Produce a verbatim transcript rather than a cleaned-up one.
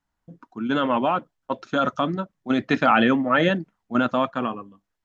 كلنا مع بعض نحط فيها ارقامنا ونتفق على يوم معين ونتوكل على الله.